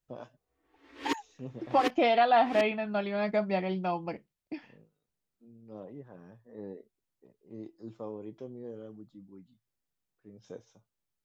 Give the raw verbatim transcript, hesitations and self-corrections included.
Porque era la reina, no le iban a cambiar el nombre. No, hija. Eh, eh, el favorito mío era Buji Buji, princesa.